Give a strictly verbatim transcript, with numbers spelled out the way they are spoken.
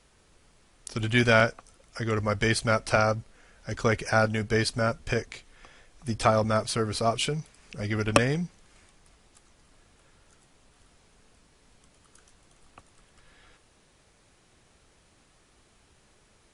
So to do that, I go to my base map tab, I click Add New Base Map, pick the Tile Map Service option, I give it a name,